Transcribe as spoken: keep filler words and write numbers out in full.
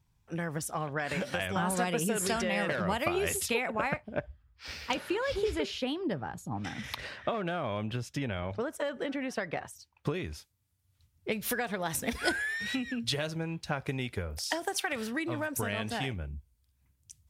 nervous already. This last already. episode he's so we did. Nervous. What are you scared? Why are... I feel like he's ashamed of us almost. Oh, no. I'm just, you know. Well, let's uh, introduce our guest. Please. I forgot her last name. Jasmine Takanikos. Oh, that's right. I was reading your website. Brand Human.